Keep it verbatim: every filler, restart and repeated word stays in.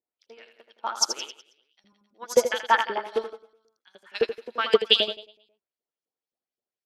clear for the past week. And was it at that level as a hope for magazine?